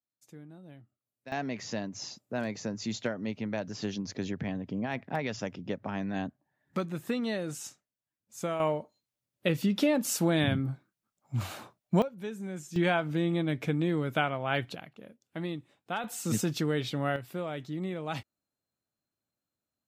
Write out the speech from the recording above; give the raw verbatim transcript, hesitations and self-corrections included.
to another. That makes sense. That makes sense. You start making bad decisions because you're panicking. I, I guess I could get behind that. But the thing is, so if you can't swim, what business do you have being in a canoe without a life jacket? I mean, that's the situation where I feel like you need a life.